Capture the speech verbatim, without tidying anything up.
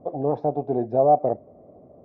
no ha estat utilitzada per